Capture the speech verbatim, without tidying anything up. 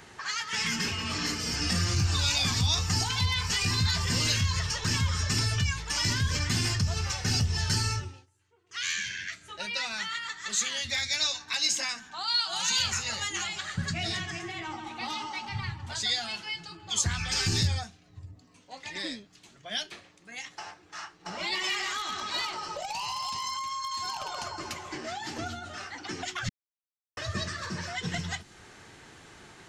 Ito ha, gusto nyo yung gagalaw, alis ha? Oo, sige, sige. Sige ha, usapan lang kayo ha. Okay. Ano ba yan? Ba yan?